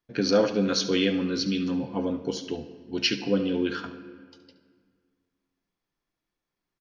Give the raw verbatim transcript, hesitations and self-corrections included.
як і завжди на своєму незмінному аванпосту, в очікуванні лиха.